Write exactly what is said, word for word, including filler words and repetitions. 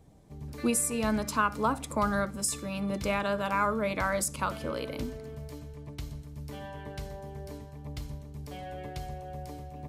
We see on the top left corner of the screen the data that our radar is calculating.